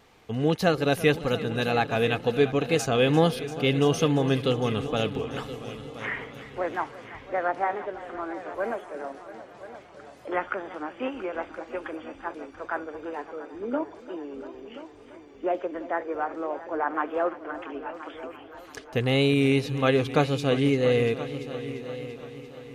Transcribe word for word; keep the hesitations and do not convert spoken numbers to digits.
Muchas gracias por atender a la cadena COPE, porque sabemos que no son momentos buenos para el pueblo. Pues no, desgraciadamente no son momentos buenos, pero las cosas son así y es la situación que nos está tocando vivir a todo el mundo y, y hay que intentar llevarlo con la mayor tranquilidad posible. ¿Tenéis varios casos allí de